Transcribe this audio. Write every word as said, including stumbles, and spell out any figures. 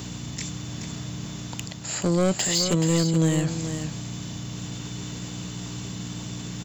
флот вселенная